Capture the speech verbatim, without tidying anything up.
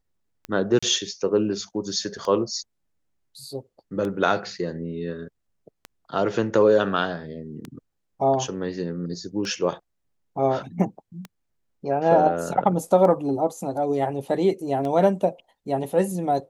ما قدرش يستغل سقوط السيتي خالص، بالظبط. بل بالعكس يعني، عارف انت وقع معاه يعني، اه. عشان ما يسي- ما يسيبوش لوحده. اه. يعني ف أنا الصراحة مستغرب للأرسنال أوي، يعني فريق يعني، ولا أنت يعني في عز ما